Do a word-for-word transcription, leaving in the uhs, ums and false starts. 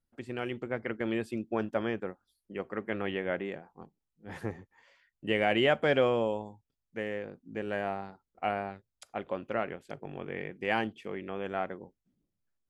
piscina olímpica creo que mide cincuenta metros. Yo creo que no llegaría. ¿No? Llegaría, pero de, de la, a- al contrario, o sea, como de, de ancho y no de largo.